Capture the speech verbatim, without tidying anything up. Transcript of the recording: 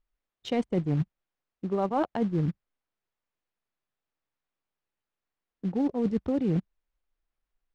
Часть один. Глава один. Гул аудитории